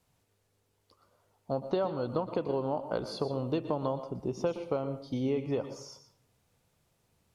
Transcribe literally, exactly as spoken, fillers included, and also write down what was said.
En termes d'encadrement, elles seront dépendantes des sages-femmes qui y exercent.